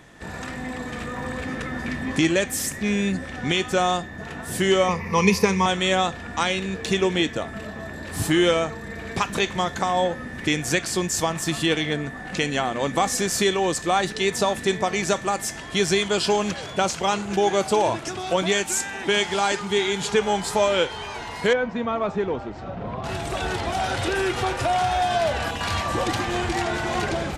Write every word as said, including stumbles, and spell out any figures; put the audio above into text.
Die letzten Meter für noch nicht einmal mehr ein Kilometer für Patrick Makau, den sechsundzwanzigjährigen Kenianer. Und was ist hier los? Gleich geht's auf den Pariser Platz. Hier sehen wir schon das Brandenburger Tor. Und jetzt begleiten wir ihn stimmungsvoll. Hören Sie mal, was hier los ist.